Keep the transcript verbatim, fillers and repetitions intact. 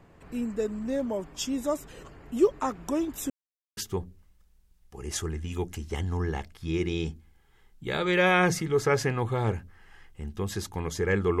In the name of Jesus, you are going to... Esto, por eso le digo que ya no la quiere. Ya verá si los hace enojar. Entonces conocerá el dolor